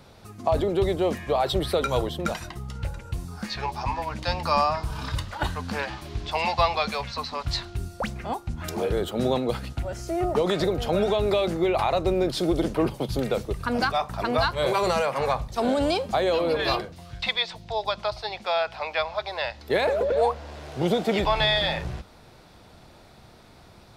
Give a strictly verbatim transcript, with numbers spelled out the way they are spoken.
아 지금 저기 저, 저 아침 식사 좀 하고 있습니다. 지금 밥 먹을 땐가 그렇게 정무 감각이 없어서 참. 어? 네, 정무 감각이. 뭐, 여기 지금 정무 감각을 알아듣는 친구들이 별로 없습니다. 그. 감각? 감각? 감각? 네. 감각은 알아요, 감각. 전무님? 아니요. 네. 티비 속보가 떴으니까 당장 확인해. 예? 뭐? 무슨 티비? 이번에